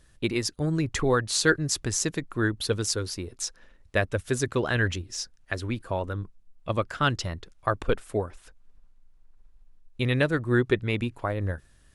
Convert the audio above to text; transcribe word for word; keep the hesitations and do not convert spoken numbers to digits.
It is only towards certain specific groups of associates that the physical energies, as we call them, of a content are put forth. In another group it may be quite inert.